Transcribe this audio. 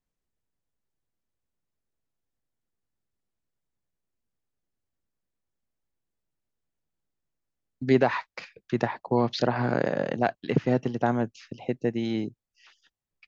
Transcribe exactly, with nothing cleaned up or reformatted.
بيضحك بيضحك هو بصراحة. آه، لا الإفيهات اللي اتعملت في الحتة دي